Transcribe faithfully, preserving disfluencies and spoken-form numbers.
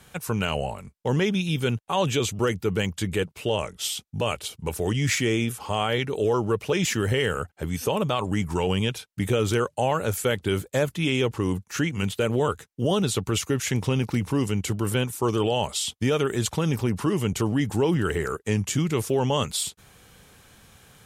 from now on. Or maybe even, I'll just break the bank to get plugs. But before you shave, hide, or replace your hair, have you thought about regrowing it? Because there are effective F D A-approved treatments that work. One is a prescription clinically proven to prevent further loss. The other is clinically proven to regrow your hair in two to four months.